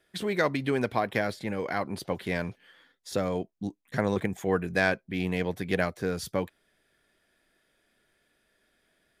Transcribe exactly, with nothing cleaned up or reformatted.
next week I'll be doing the podcast, you know, out in Spokane. So kind of looking forward to that, being able to get out to Spokane.